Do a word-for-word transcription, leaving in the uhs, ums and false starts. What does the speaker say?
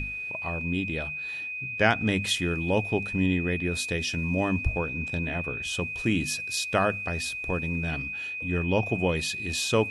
our media, that makes your local community radio station more important than ever. So please start by supporting them. Your local voice is so